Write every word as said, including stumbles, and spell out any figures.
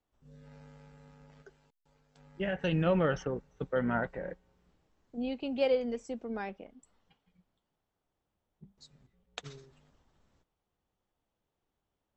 Yes, I know Merso supermarket. You can get it in the supermarket.